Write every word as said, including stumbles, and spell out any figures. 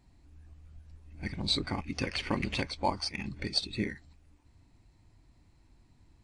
I can also copy text from the text box and paste it here.